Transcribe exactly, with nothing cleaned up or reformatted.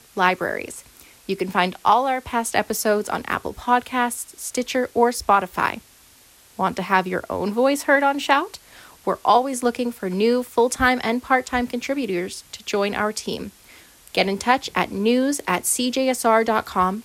libraries. You can find all our past episodes on Apple Podcasts, Stitcher, or Spotify. Want to have your own voice heard on Shout? We're always looking for new full-time and part-time contributors to join our team. Get in touch at news at c j s r dot com